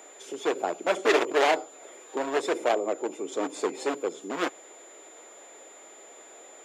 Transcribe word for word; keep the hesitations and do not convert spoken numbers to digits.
sociedade. Mas, por outro lado, quando você fala na construção de seiscentas mil,